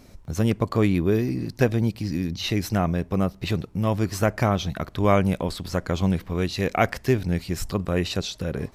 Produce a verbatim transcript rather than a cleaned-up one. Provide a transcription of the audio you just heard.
zaniepokoiły. Te wyniki dzisiaj znamy. Ponad pięćdziesiąt nowych zakażeń. Aktualnie osób zakażonych w powiecie aktywnych jest sto dwadzieścia cztery.